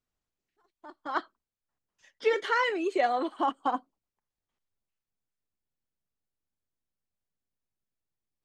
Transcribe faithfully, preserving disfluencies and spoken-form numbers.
这个太明显了吧？